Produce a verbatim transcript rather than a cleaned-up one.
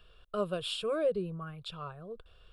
"Of a surety, my child.